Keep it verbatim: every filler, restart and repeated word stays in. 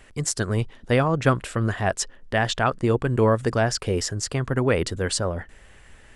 Instantly, they all jumped from the hats, dashed out the open door of the glass case, and scampered away to their cellar.